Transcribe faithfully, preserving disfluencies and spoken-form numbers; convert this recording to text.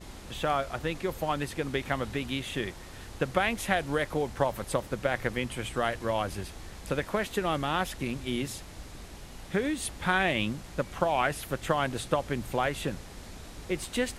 So I think you'll find this is going to become a big issue. The banks had record profits off the back of interest rate rises. So the question I'm asking is, who's paying the price for trying to stop inflation? It's just